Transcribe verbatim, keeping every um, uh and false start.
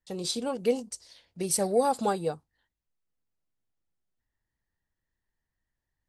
عشان يشيلوا الجلد بيسووها في ميه.